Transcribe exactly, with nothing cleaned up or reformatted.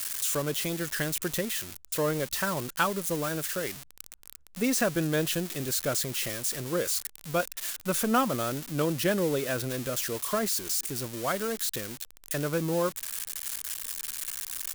from a change of transportation, throwing a town out of the line of trade. These have been mentioned in discussing chance and risk, but the phenomenon, known generally as an industrial crisis, is of wider extent and of a more